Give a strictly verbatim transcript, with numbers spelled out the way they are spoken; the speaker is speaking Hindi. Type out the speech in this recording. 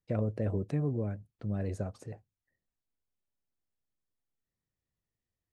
क्या होता है, होते हैं भगवान तुम्हारे हिसाब से?